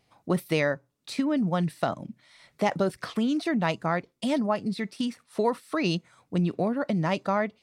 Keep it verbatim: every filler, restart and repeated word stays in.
with their two-in-one foam that both cleans your Night Guard and whitens your teeth for free when you order a Night Guard